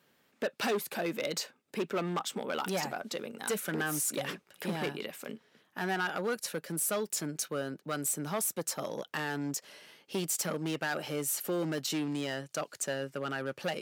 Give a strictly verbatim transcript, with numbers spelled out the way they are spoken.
But post-COVID, people are much more relaxed yeah. about doing that. Different it's, landscape. Yeah, completely yeah. different. And then I worked for a consultant once in the hospital, and he'd told me about his former junior doctor, the one I replaced.